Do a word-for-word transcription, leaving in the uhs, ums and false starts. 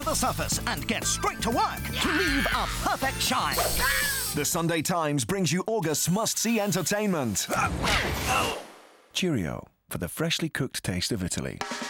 the surface and get straight to work to leave a perfect shine. The Sunday Times brings you August's must-see entertainment. Cheerio, for the freshly cooked taste of Italy.